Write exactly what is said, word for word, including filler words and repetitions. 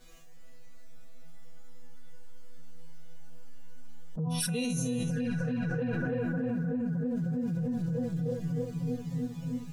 Freezer.